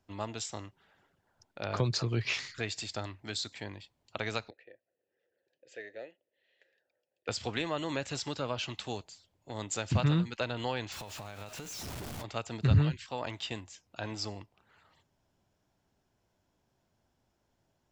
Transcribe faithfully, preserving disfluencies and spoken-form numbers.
Mann bist, dann äh, Komm kann, zurück. richtig, dann wirst du König. Hat er gesagt, okay. Ist er gegangen? Das Problem war nur, Mettes Mutter war schon tot. Und sein Vater war Mhm. mit einer neuen Frau verheiratet und hatte mit der Mhm. neuen Frau ein Kind, einen Sohn.